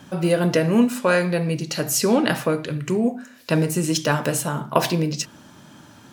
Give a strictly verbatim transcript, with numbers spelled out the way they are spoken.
Während der nun folgenden Meditation erfolgt im Du, damit Sie sich da besser auf die Meditation